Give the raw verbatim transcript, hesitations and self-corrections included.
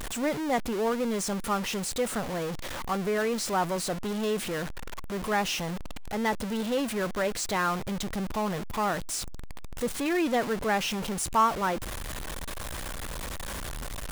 It's written that the organism functions differently on various levels of behavior, regression, and that the behavior breaks down into component parts. The theory that regression can spotlight